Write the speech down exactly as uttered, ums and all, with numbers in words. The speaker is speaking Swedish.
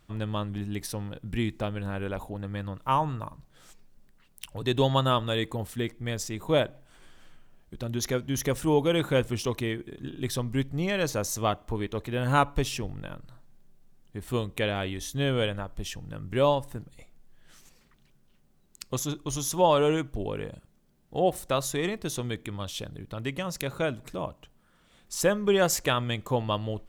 när man vill liksom bryta med den här relationen med någon annan. Och det är då man hamnar i konflikt med sig själv. Utan du ska, du ska fråga dig själv först, okej, liksom bryt ner det så här svart på vitt. Okej, den här personen, hur funkar det här just nu? Är den här personen bra för mig? Och så, och så svarar du på det. Och ofta så är det inte så mycket man känner, utan det är ganska självklart. Sen börjar skammen komma mot